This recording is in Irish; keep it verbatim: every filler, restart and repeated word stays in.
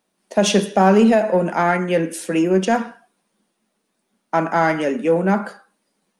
Tá sibh bailithe ón airneall phríomhaide, an airneall Eonaich,